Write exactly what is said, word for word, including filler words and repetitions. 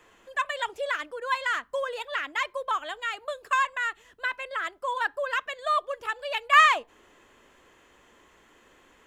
มึงต้องไปลงที่หลานกูด้วยล่ะกูเลี้ยงหลานได้กูบอกแล้วไงมึงคลอดมามาเป็นหลานกูอ่ะกูรับเป็นลูกบุญธรรมก็ยังได้